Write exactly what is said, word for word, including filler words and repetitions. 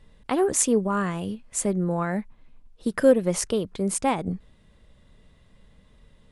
"I don't see why," said Moore. "He could have escaped instead."